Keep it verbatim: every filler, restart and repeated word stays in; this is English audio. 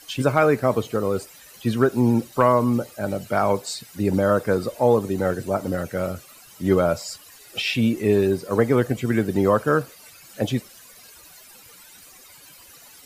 She's a highly accomplished journalist. She's written from and about the Americas, all over the Americas, Latin America, U S. She is a regular contributor to The New Yorker, and she's